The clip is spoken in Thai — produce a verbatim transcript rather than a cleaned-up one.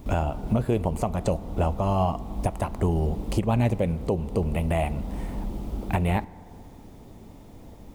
เมื่อคืนผมส่องกระจกแล้วก็จับจับดูคิดว่าน่าจะเป็นตุ่มตุ่มแดงๆอันเนี้ย